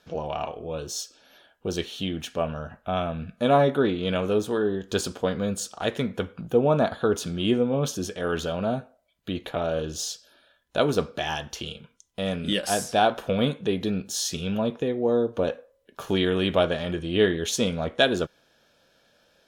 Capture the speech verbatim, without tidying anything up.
blowout was was a huge bummer. Um, and I agree, you know, those were disappointments. I think the the one that hurts me the most is Arizona, because that was a bad team. And yes. at that point, they didn't seem like they were, but clearly by the end of the year, you're seeing like that is a